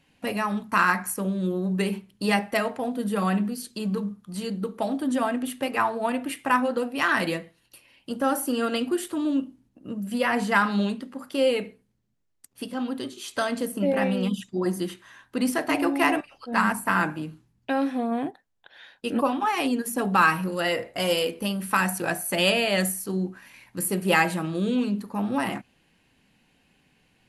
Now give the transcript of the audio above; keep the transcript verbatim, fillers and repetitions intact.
pegar um táxi ou um Uber, ir até o ponto de ônibus e do, de- do ponto de ônibus pegar um ônibus para rodoviária. Então, assim, eu nem costumo viajar muito porque fica muito distante, assim, para mim Sei. as coisas. Por isso até que eu quero me Nossa. mudar, sabe? Aham. E No- como é aí no seu bairro? É, é- tem fácil acesso? Você viaja muito? Como é?